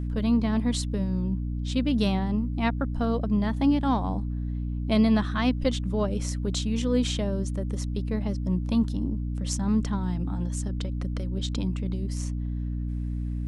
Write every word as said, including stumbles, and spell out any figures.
putting down her spoon, she began, apropos of nothing at all, and in the high-pitched voice which usually shows that the speaker has been thinking for some time on the subject that they wish to introduce.